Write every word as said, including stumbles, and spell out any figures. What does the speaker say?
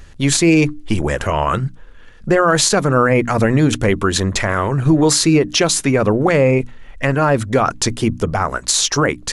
You see," he went on, "there are seven or eight other newspapers in town who will see it just the other way, and I've got to keep the balance straight."